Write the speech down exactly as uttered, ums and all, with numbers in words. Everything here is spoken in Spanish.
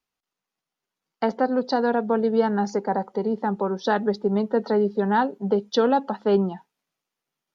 Estas luchadoras bolivianas se caracterizan por usar vestimenta tradicional de chola paceña.